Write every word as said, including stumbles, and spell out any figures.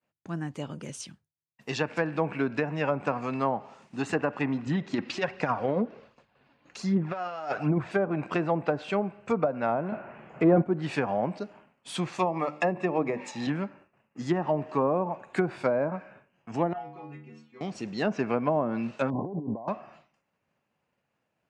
Point d'interrogation. Et j'appelle donc le dernier intervenant de cet après-midi, qui est Pierre Caron, qui va nous faire une présentation peu banale et un peu différente, sous forme interrogative. Hier encore, que faire? Voilà encore des questions. C'est bien, c'est vraiment un, un gros débat.